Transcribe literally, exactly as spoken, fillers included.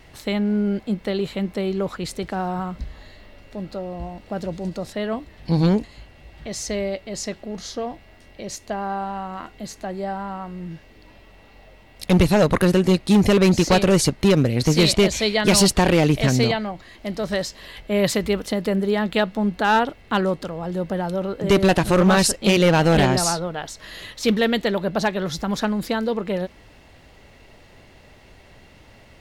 Zen inteligente y logística cuatro punto cero. Uh-huh. Ese, ese curso está, está ya... empezado, porque es del quince al veinticuatro sí. de septiembre, es decir, sí, este ya, ya no, se está realizando. Ese ya no. Entonces, eh, se, t- se tendrían que apuntar al otro, al de operador eh, de plataformas elevadoras. elevadoras. Simplemente lo que pasa es que los estamos anunciando porque